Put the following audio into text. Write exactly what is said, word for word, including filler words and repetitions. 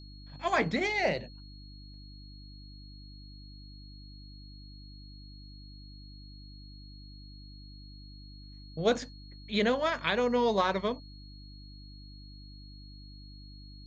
Oh, I did! What's, you know what? I don't know a lot of them.